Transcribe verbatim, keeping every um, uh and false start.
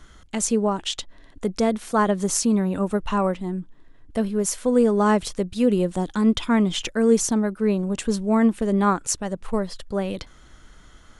As he watched, the dead flat of the scenery overpowered him, though he was fully alive to the beauty of that untarnished early summer green which was worn for the nonce by the poorest blade.